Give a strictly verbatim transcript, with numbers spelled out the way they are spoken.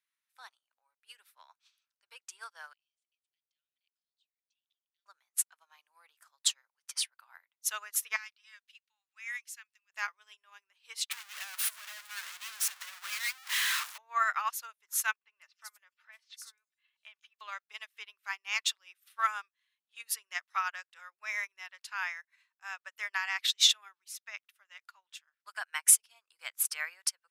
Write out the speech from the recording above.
funny or beautiful. The big deal, though, is it's the dominant culture taking elements of a minority culture with disregard. So it's the idea of people wearing something without really knowing the history of whatever it is that they're wearing, or also if it's something that's from an oppressed group and people are benefiting financially from using that product or wearing that attire, uh, but they're not actually showing respect for that culture. Look up Mexican, you get stereotypical